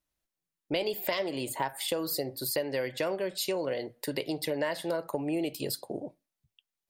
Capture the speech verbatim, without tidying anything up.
Many families have chosen to send their younger children to the International Community School.